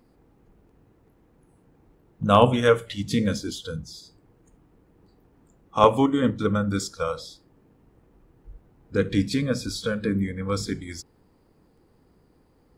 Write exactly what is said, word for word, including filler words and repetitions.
Now we have teaching assistants. How would you implement this class? The teaching assistant in universities